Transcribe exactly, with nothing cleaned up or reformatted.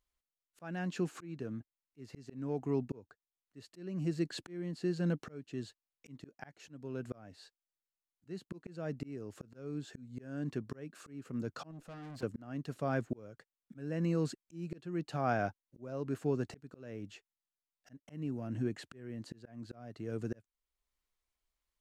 Financial Freedom is his inaugural book, distilling his experiences and approaches into actionable advice. This book is ideal for those who yearn to break free from the confines of nine to five work, millennials eager to retire well before the typical age, and anyone who experiences anxiety over their